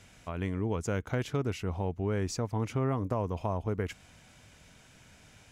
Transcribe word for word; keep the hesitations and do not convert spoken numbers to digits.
法令如果在开车的时候不为消防车让道的话，会被